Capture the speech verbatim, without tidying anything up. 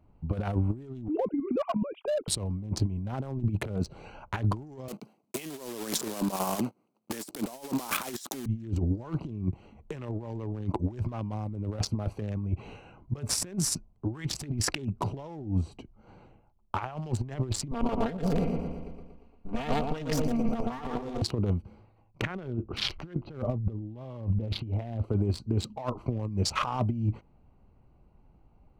but I really want people to know how much that episode meant to me. Not only because I grew up in roller rinks with my mom, then spent all of my high school years working in a roller rink with my mom and the rest of my family, but since Rich City Skate closed, I almost never see my mom. That sort of kind of stripped her of the love that she had for this this art form, this hobby.